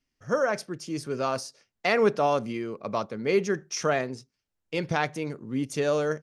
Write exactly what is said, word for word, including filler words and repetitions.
her expertise with us and with all of you about the major trends impacting retailer